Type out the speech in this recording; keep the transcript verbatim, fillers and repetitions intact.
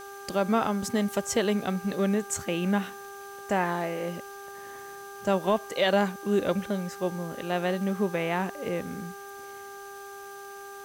drømmer om sådan en fortælling om den onde træner, der, øh, der råbte af dig ude i omklædningsrummet, eller hvad det nu kunne være. Øhm,